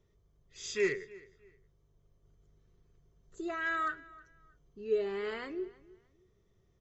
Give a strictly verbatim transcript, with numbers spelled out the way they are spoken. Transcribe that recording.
是。家园